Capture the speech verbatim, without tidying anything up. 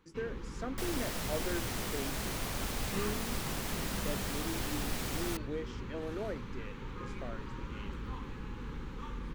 Is there something that other states do that maybe you wish Illinois did as far as the game?